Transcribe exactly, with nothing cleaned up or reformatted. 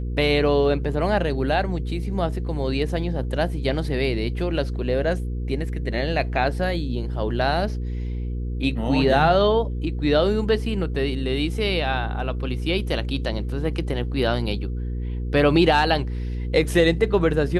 pero empezaron a regular muchísimo hace como diez años atrás y ya no se ve. De hecho, las culebras tienes que tener en la casa y enjauladas. Y No, ya. cuidado, y cuidado de un vecino te le dice a, a la policía y te la quitan. Entonces hay que tener cuidado en ello. Pero mira, Alan, excelente conversación.